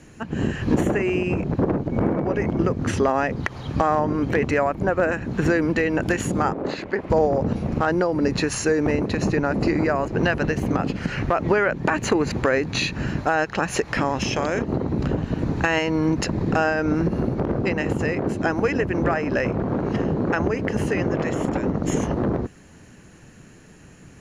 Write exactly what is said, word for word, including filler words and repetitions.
see what it looks like on video. I've never zoomed in this much before. I normally just zoom in just, you know, a few yards, but never this much. Right, we're at Battlesbridge uh, Classic Car Show, and um, in Essex, and we live in Rayleigh, and we can see in the distance